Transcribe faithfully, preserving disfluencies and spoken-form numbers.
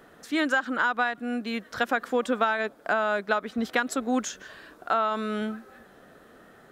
Vielen Sachen arbeiten. Die Trefferquote war, äh, glaube ich, nicht ganz so gut. Ähm